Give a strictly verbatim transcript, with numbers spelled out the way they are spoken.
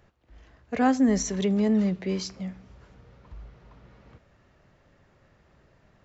разные современные песни